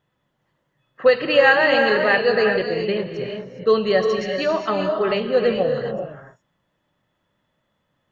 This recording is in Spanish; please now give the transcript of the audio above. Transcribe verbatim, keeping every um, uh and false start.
Fue criada en el barrio de Independencia, donde asistió a un colegio de monjas.